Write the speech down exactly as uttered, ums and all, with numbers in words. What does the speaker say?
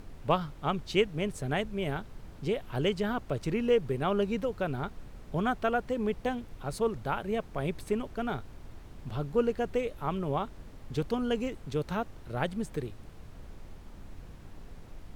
ᱵᱟᱦ, ᱟᱢ ᱪᱮᱫ ᱢᱮᱱ ᱥᱟᱱᱟᱭᱮᱫ ᱢᱮᱭᱟ ᱡᱮ ᱟᱞᱮ ᱡᱟᱦᱟᱸ ᱯᱟᱹᱪᱨᱤ ᱞᱮ ᱵᱮᱱᱟᱣ ᱞᱟᱹᱜᱤᱫᱚᱜ ᱠᱟᱱᱟ ᱚᱱᱟ ᱛᱟᱞᱟᱛᱮ ᱢᱤᱫᱴᱟᱝ ᱟᱥᱚᱞ ᱫᱟᱜ ᱨᱮᱭᱟᱜ ᱯᱟᱭᱤᱯ ᱥᱮᱱᱚᱜ ᱠᱟᱱᱟ ? ᱵᱷᱟᱜᱽᱜᱚ ᱞᱮᱠᱟᱛᱮ ᱟᱢ ᱱᱚᱶᱟ ᱡᱚᱛᱚᱱ ᱞᱟᱹᱜᱤᱫ ᱡᱚᱛᱷᱟᱛ ᱨᱟᱡᱽᱢᱤᱥᱛᱨᱤ ᱾